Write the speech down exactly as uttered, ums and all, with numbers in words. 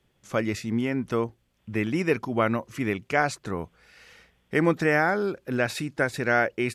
fallecimiento del líder cubano Fidel Castro. En Montreal, la cita será